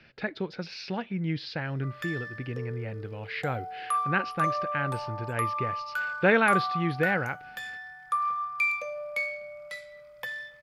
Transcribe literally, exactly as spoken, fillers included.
Tech Talks has a slightly new sound and feel at the beginning and the end of our show, and that's thanks to Anderson, today's guests. They allowed us to use their app